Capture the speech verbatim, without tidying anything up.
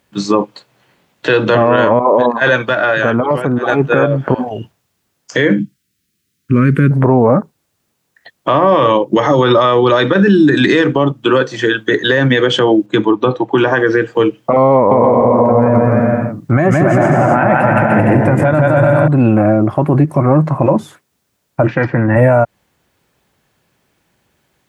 بالظبط. اه تقدر اه اه بالقلم بقى، ده يعني اللي هو موضوع في القلم ده. الايباد برو. ايه. الايباد برو ها؟ اه وح- وال- آه، والايباد ال- الاير برضه دلوقتي شايل باقلام يا باشا، وكيبوردات وكل حاجه زي الفل. اه اه تمام ماشي، انا انا معاك. يعني انت فعلا فعلا تاخد ال- الخطوه دي، قررت خلاص؟ هل شايف ان هي